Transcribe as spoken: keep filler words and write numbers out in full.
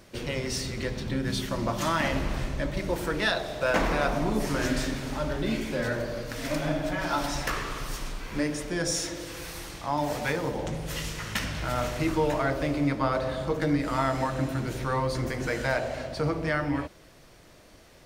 In case you get to do this from behind, and people forget that that movement underneath there, when that pass, makes this all available. Uh, people are thinking about hooking the arm, working for the throws and things like that. So hook the arm, work